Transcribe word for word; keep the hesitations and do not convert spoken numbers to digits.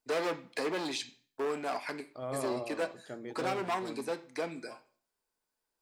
درب تقريبا لشبونه او حاجه زي اه كده، كان وكان عامل بيدرب معاهم لشبونه. انجازات جامده.